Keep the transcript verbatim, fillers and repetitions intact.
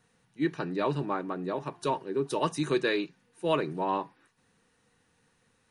與朋友同埋盟友合作嚟到阻止佢哋。科寧話